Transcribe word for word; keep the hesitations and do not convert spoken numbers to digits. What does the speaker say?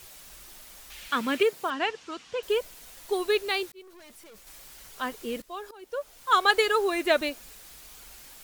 আমাদের পাড়ার প্রত্যেকের কোভিড নাইন্টিন হয়েছে, আর এরপর হয়তো আমাদেরও হয়ে যাবে।